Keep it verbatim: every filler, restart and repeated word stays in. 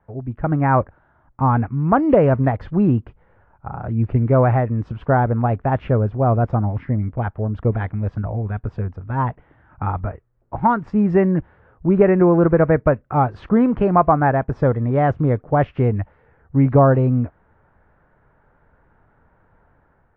will be coming out on Monday of next week. Uh, you can go ahead and subscribe and like that show as well. That's on all streaming platforms. Go back and listen to old episodes of that. Uh, but haunt season, we get into a little bit of it, but uh, Scream came up on that episode, and he asked me a question regarding